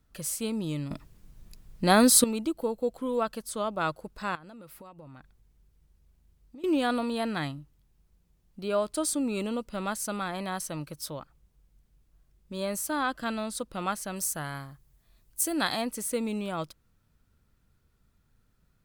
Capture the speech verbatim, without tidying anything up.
kɛseɛ mmienu. Nanso medi kooko kuruwa ketewa baako pa na mafu abɔma. Me nuanom yɛ nan. Deɛ ɔtɔ so mmienu no pɛm asɛm a ɛne asɛm ketewa. Mmiɛnsa a aka no nso pɛm asɛm saa. Te na ɛnte sɛ me nua